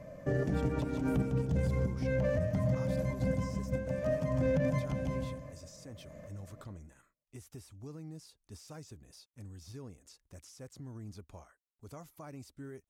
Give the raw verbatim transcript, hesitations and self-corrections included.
Strategic thinking is crucial. Obstacles consistently ahead. Determination is essential in overcoming them. It's this willingness, decisiveness, and resilience that sets Marines apart. With our fighting spirit,